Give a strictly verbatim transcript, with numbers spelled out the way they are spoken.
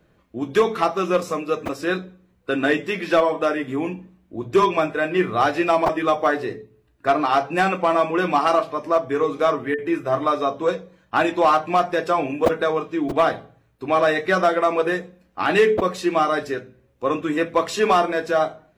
उद्योग खातं जर समजत नसेल तर नैतिक जबाबदारी घेऊन उद्योग मंत्र्यांनी राजीनामा दिला पाहिजे, कारण अज्ञानपणामुळे महाराष्ट्रातला बेरोजगार वेठीस धरला जातोय आणि तो आत्महत्याच्या उंबरट्यावरती उभा आहे। तुम्हाला एका दगडामध्ये अनेक पक्षी मारायचे, परंतु हे पक्षी मारण्याच्या